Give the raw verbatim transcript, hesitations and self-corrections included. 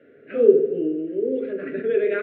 โอ้โหขนาดนั้นเลยนะครับ